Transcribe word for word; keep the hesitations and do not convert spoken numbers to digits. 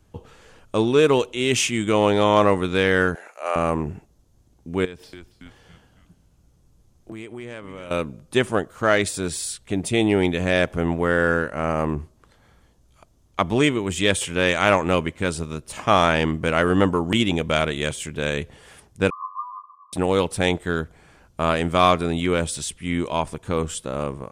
a little issue going on over there um, with we we have a different crisis continuing to happen where um, I believe it was yesterday. I don't know because of the time, but I remember reading about it yesterday that an oil tanker uh, involved in the U S dispute off the coast of